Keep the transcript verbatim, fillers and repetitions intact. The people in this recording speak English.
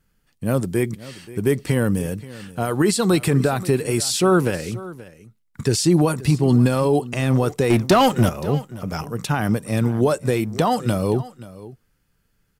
You know, the big, you know, the, big the big pyramid, pyramid. Uh, recently uh, conducted recently a survey, survey to see what to people see what know people and what they don't know, don't know about retirement, and what they don't know